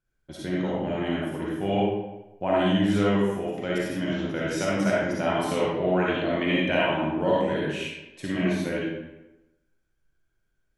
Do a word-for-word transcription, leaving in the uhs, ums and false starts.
a spin called one minute forty-four. Want to use it for place two minutes and thirty-seven seconds down, so already a minute down. Roglic, two minutes thirty.